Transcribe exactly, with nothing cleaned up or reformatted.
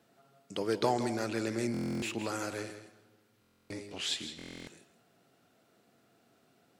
dove domina l'elemento insulare impossibile.